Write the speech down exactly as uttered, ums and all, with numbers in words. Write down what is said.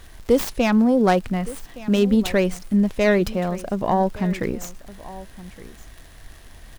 This family likeness this family may be traced in the fairy tales of all countries.